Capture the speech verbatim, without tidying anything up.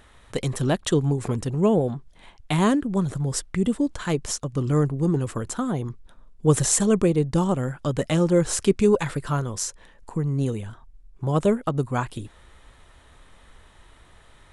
the intellectual movement in Rome, and one of the most beautiful types of the learned women of her time, was a celebrated daughter of the elder Scipio Africanus, Cornelia, mother of the Gracchi.